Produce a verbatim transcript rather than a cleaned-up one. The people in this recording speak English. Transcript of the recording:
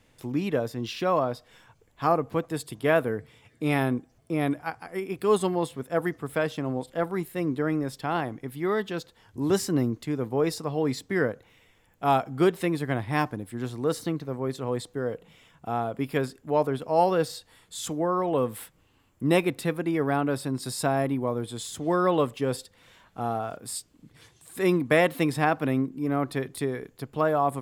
to lead us and show us how to put this together. And and I, it goes almost with every profession, almost everything during this time. If you're just listening to the voice of the Holy Spirit, uh, good things are going to happen if you're just listening to the voice of the Holy Spirit. Uh, because while there's all this swirl of negativity around us in society, while there's a swirl of just uh, thing, bad things happening, you know, to, to, to play off of